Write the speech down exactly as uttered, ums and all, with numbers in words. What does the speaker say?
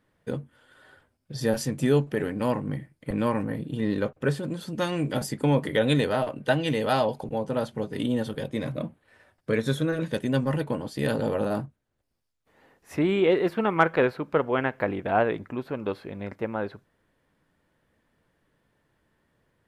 Se ha sentido, pero enorme, enorme. Y los precios no son tan así como que tan elevados, tan elevados como otras proteínas o creatinas, ¿no? Pero esta es una de las creatinas más reconocidas, la verdad. Sí, e- es una marca de súper buena calidad, incluso en los, en el tema de su